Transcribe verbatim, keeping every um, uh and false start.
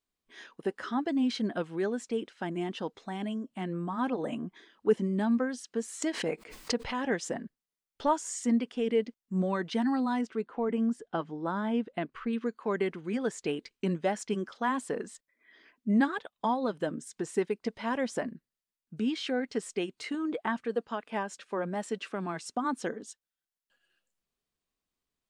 With a combination of real estate financial planning and modeling with numbers specific to Patterson, plus syndicated, more generalized recordings of live and pre-recorded real estate investing classes, not all of them specific to Patterson. Be sure to stay tuned after the podcast for a message from our sponsors.